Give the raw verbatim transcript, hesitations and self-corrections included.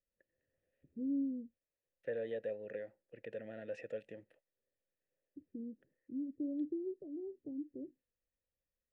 Mm, Pero ya te aburrió, porque tu hermana lo hacía todo el tiempo. sí, y es que a mí sí me gusta bastante.